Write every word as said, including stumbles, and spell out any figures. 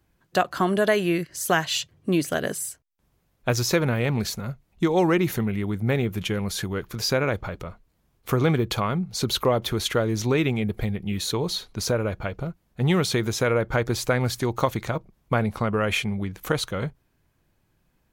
dot com dot a u slash newsletters. As a seven a m listener, you're already familiar with many of the journalists who work for the Saturday paper. For a limited time, subscribe to Australia's leading independent news source, the Saturday paper, and you'll receive the Saturday paper's stainless steel coffee cup, made in collaboration with Fresco,